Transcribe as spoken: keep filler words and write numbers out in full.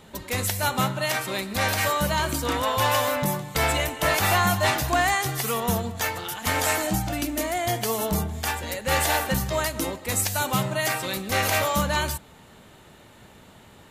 Que estaba preso en el corazón. Siempre cada encuentro parece el primero. Se desata el fuego que estaba preso en el corazón.